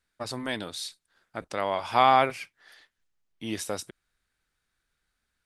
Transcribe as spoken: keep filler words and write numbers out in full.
más o menos, a trabajar y estás